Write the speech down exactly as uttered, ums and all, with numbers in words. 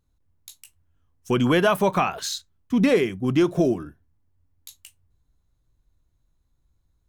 For the weather forecast, today go dey cold.